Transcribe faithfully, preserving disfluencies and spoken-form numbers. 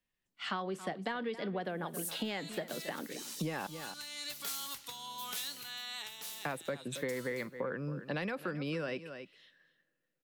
how we set boundaries and whether or not we can set those boundaries. Yeah. yeah. Aspect is very, very important. And I know for me, like,